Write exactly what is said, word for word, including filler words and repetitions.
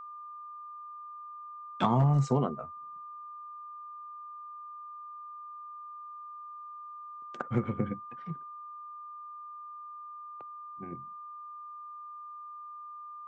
ああ、そうなんだ。うん。